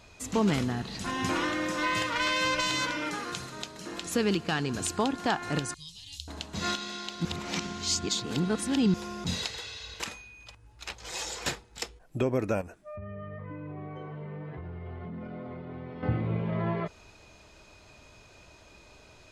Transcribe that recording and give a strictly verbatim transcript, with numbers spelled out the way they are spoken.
Spomenar. Sa velikanima sporta razgovara Dobar dan.